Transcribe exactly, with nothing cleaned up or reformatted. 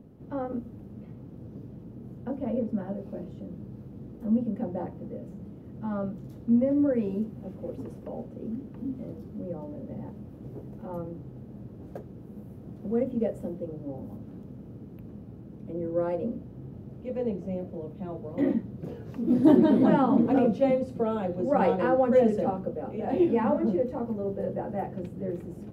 Um, okay, here's my other question, and we can come back to this. Um, memory, of course, is faulty, and we all know that. Um, what if you got something wrong, and you're writing? Give an example of how wrong. Well, I mean, James Fry was right. Not in I want prison. you to talk about that. Yeah. yeah, I want you to talk a little bit about that, because there's this